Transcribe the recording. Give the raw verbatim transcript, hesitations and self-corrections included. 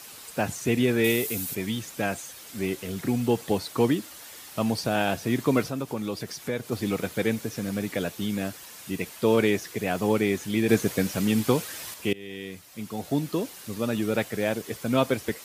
esta serie de entrevistas de El Rumbo Post-COVID. Vamos a seguir conversando con los expertos y los referentes en América Latina, directores, creadores, líderes de pensamiento, que en conjunto nos van a ayudar a crear esta nueva perspectiva